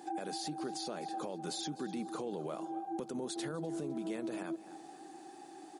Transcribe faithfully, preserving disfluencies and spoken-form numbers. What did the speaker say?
at a secret site called the Super Deep Kola Well. But the most terrible thing began to happen.